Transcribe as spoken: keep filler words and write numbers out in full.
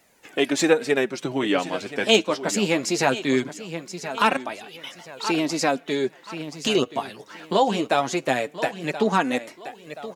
Eikö sitä, siinä ei pysty huijaamaan sitten? Ei, koska siihen sisältyy arpajainen, siihen sisältyy kilpailu. Louhinta on sitä, että ne tuhannet